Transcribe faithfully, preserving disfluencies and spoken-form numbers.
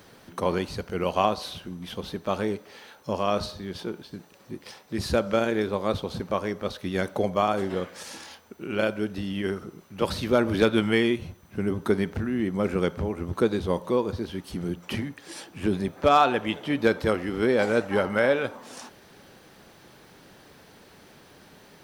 Corneille qui s'appelle Horace, où ils sont séparés. Horace, les Sabins et les Horaces sont séparés parce qu'il y a un combat. Et l'un de dit Dorcival vous a nommé, je ne vous connais plus, et moi je réponds je vous connais encore, et c'est ce qui me tue. Je n'ai pas l'habitude d'interviewer Alain Duhamel.